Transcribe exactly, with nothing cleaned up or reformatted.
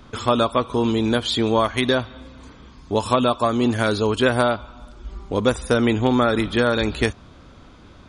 خلقكم من نفس واحدة وخلق منها زوجها وبث منهما رجالا كثيرا